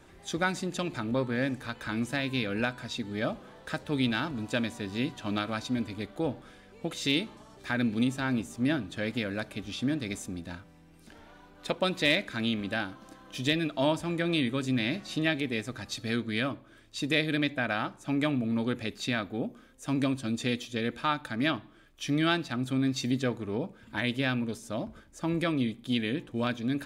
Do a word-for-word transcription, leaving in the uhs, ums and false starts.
수강 신청 방법은 각 강사에게 연락하시고요. 카톡이나 문자메시지, 전화로 하시면 되겠고, 혹시 다른 문의사항이 있으면 저에게 연락해 주시면 되겠습니다. 첫 번째 강의입니다. 주제는 어 성경이 읽어지네 신약에 대해서 같이 배우고요. 시대의 흐름에 따라 성경 목록을 배치하고 성경 전체의 주제를 파악하며 중요한 장소는 지리적으로 알게 함으로써 성경 읽기를 도와주는